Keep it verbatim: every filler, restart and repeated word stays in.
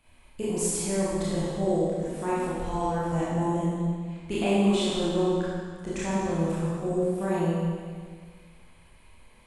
It was terrible to behold the frightful pallor of that woman, the anguish of her look, the trembling of her whole frame.